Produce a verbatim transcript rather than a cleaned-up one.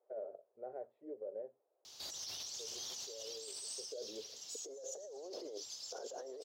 narrativa, né? Sobre o que é o socialismo. E até hoje,